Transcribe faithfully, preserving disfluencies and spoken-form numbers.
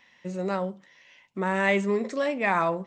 Não, mas muito legal.